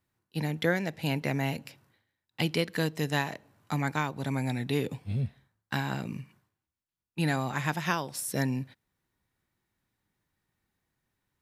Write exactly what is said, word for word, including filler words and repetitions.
you know, during the pandemic, I did go through that, oh my God, what am I going to do? Mm. Um, you know, I have a house and